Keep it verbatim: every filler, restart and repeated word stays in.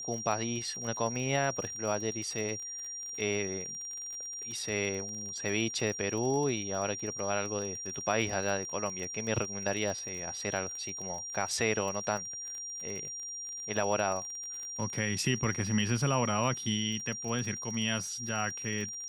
con un país, una comida. Por ejemplo, ayer hice, eh, hice un ceviche de Perú y ahora quiero probar algo de, de tu país, allá de Colombia. ¿Qué me recomendarías eh, hacer algo así como casero, no tan eh, elaborado? Ok, sí, porque si me dices elaborado aquí, te puedo decir comidas ya que